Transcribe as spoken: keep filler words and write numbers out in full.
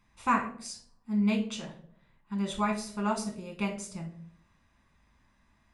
facts and nature and his wife's philosophy against him.